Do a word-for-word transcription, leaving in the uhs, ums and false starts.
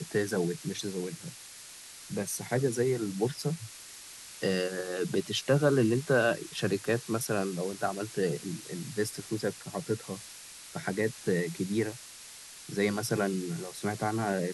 تزود مش تزودها. بس حاجة زي البورصة آه، بتشتغل اللي انت شركات مثلا لو انت عملت انفست فلوسك حطيتها في حاجات آه، كبيرة، زي مثلا لو سمعت عنها